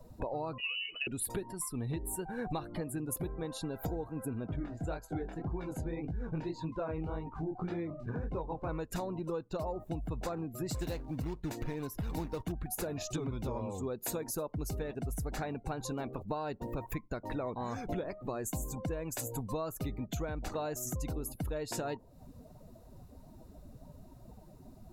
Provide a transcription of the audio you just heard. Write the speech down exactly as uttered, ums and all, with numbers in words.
beorgt. Du spittest so eine Hitze, macht keinen Sinn, dass Mitmenschen erfroren sind. Natürlich sagst du jetzt der Coolness wegen und dich und deinen einen Crew-Kollegen. Doch auf einmal tauen die Leute auf und verwandeln sich direkt in Bluetooth-Penis. Und auch du pitchst deine Stimme down. So erzeugst du Atmosphäre, das war keine Punchline, einfach Wahrheit, du verfickter Clown. uh. Black weiß, dass du denkst, dass du was gegen Tramp reißt, ist die größte Frechheit.